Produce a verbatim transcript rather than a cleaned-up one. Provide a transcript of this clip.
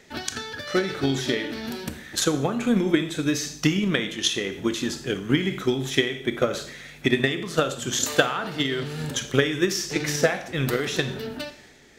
Pretty cool shape. So once we move into this D major shape, which is a really cool shape because it enables us to start here to play this exact inversion